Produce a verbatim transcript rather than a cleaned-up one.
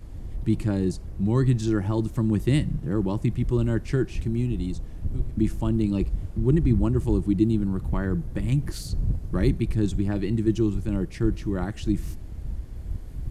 because mortgages are held from within. There are wealthy people in our church communities who can be funding, like, wouldn't it be wonderful if we didn't even require banks, right? Because we have individuals within our church who are actually f-